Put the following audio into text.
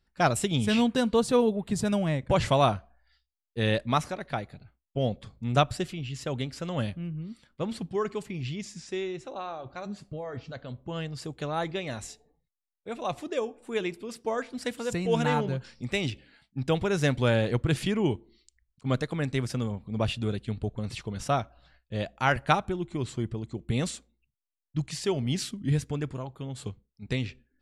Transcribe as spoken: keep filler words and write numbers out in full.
Cara, seguinte... Você não tentou ser o que você não é, cara. Pode falar? É, máscara cai, cara. Ponto. Não dá pra você fingir ser alguém que você não é. Uhum. Vamos supor que eu fingisse ser, sei lá, o cara do esporte, na campanha, não sei o que lá, e ganhasse. Eu ia falar, fudeu, fui eleito pelo esporte, não sei fazer Sem porra nada. nenhuma. Entende? Então, por exemplo, é, eu prefiro, como eu até comentei você no, no bastidor aqui um pouco antes de começar, é, arcar pelo que eu sou e pelo que eu penso, do que ser omisso e responder por algo que eu não sou. Entende?